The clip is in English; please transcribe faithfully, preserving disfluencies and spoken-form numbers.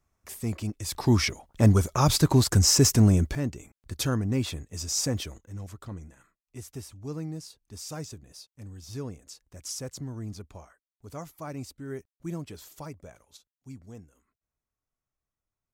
Thinking is crucial, and with obstacles consistently impending, determination is essential in overcoming them. It's this willingness, decisiveness, and resilience that sets Marines apart. With our fighting spirit, we don't just fight battles, we win them.